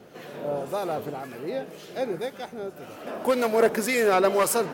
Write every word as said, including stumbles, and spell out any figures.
ضال في العملية، لذلك احنا كنا مركزين على مواصلة